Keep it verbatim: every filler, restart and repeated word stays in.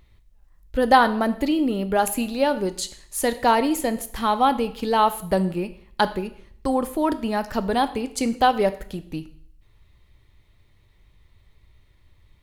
ਪ੍ਰਧਾਨ ਮੰਤਰੀ ਨੇ ਬ੍ਰਾਸੀਲੀਆ ਵਿੱਚ ਸਰਕਾਰੀ ਸੰਸਥਾਵਾਂ ਦੇ ਖ਼ਿਲਾਫ਼ ਦੰਗੇ ਅਤੇ ਤੋੜਫੋੜ ਦੀਆਂ ਖ਼ਬਰਾਂ ਤੇ ਚਿੰਤਾ ਵਿਅਕਤ ਕੀਤੀ।